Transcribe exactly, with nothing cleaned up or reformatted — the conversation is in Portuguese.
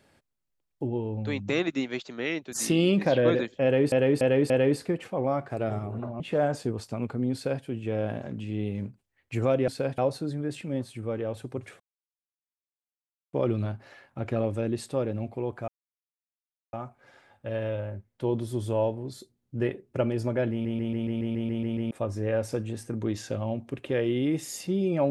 O... Tu entende de investimento? De, Sim, cara, era, era, isso, era, isso, era, isso, era isso que eu ia te falar, cara. Não é se você está no caminho certo de, de, de variar os seus investimentos, de variar o seu portfólio, né? Aquela velha história, não colocar é, todos os ovos para a mesma galinha, fazer essa distribuição, porque aí se em algum